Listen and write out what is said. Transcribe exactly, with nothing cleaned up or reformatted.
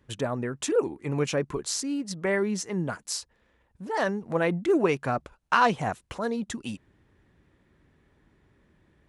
There's down there too, in which I put seeds, berries, and nuts. Then, when I do wake up, I have plenty to eat.